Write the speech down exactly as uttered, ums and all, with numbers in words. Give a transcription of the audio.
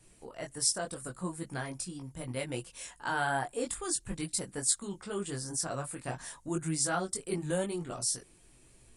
At the start of the COVID nineteen pandemic, uh, it was predicted that school closures in South Africa would result in learning losses.